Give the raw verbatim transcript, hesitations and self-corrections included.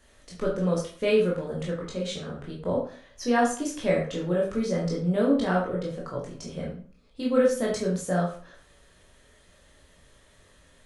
to put the most favorable interpretation on people, Swijalski's character would have presented no doubt or difficulty to him. He would have said to himself,